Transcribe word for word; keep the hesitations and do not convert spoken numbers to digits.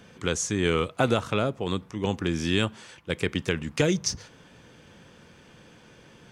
Placé à Dakhla pour notre plus grand plaisir, la capitale du kite.